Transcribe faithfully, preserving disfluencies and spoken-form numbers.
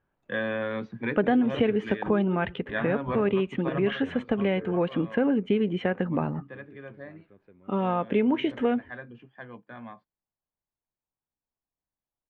По данным сервиса CoinMarketCap, рейтинг биржи составляет восемь целых девять десятых балла. А, преимущество